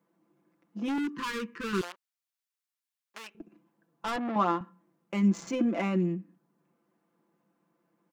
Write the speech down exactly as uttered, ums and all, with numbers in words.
Liu Thai Cơ, Rick, Anwar, and Sim N.